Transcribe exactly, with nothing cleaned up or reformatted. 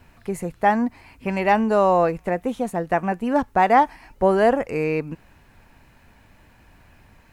que se están generando estrategias alternativas para poder... Eh,